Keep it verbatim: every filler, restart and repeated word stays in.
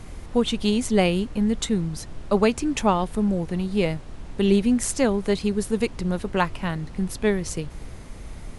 Portuguese lay in the tombs, awaiting trial for more than a year, believing still that he was the victim of a Black Hand conspiracy.